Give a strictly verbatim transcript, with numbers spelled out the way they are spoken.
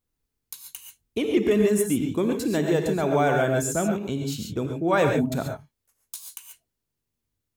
Independence Day, gwamnatin Najeriya tana ware ranar samun 'yanci don kowa ya huta.